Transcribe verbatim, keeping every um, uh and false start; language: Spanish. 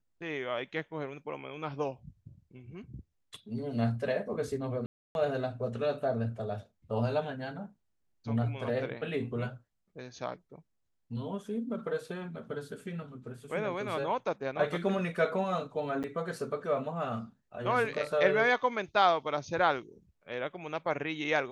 Sí, hay que escoger un- por lo menos unas dos. Ujú. Y unas tres, porque si nos vemos desde las cuatro de la tarde hasta las dos de la mañana, Son unas como unas tres tres. Ujú. películas. Exacto. No, sí, me parece, me parece fino, me parece fino. Bueno, bueno, Entonces, anótate, hay que anótate. comunicar con, con Ali para que sepa que vamos a, a ir a No, su él, casa a él me ver. había comentado para hacer algo. Era como una parrilla y algo.